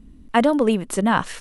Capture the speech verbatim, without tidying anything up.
I don't believe it's enough.